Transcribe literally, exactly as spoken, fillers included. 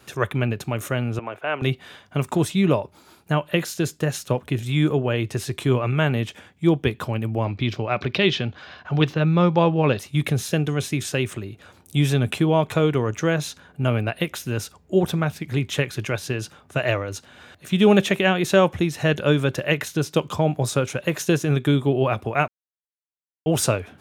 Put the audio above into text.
to recommend it to my friends and my family, and of course you lot. Now, Exodus Desktop gives you a way to secure and manage your Bitcoin in one beautiful application, and with their mobile wallet, you can send and receive safely using a Q R code or address, knowing that Exodus automatically checks addresses for errors. If you do want to check it out yourself, please head over to exodus dot com or search for Exodus in the Google or Apple app. Also,